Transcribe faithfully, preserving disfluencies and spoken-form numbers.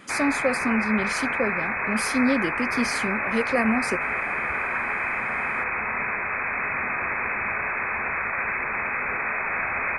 cent soixante-dix mille citoyens ont signé des pétitions réclamant cette